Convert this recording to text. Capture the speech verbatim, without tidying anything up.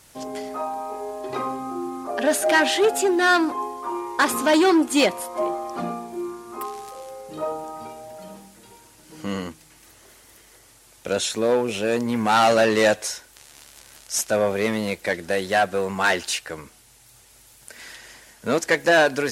Расскажите нам о своем детстве. Хм. Прошло уже немало лет с того времени, когда я был мальчиком. Ну вот когда друзья